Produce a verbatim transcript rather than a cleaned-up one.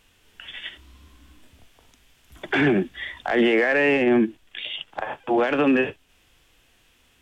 Al llegar eh, al lugar donde